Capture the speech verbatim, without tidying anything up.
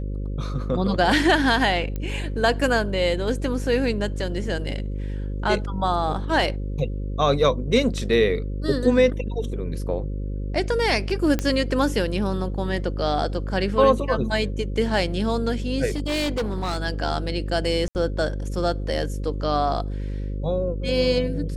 ものがはい。楽なんで、どうしてもそういう風になっちゃうんですよね。あえ、と、まあ、はい。はい。あ、いや、現地でおうんうん。米ってどうしてるんですか？えっとね、結構普通に売ってますよ。日本の米とか、あとカリフォルああ、ニアそうなんですね。米って言って、はい、日本の品はい。種で、でもまあなんかアメリカで育った、育ったやつとか、あで、普通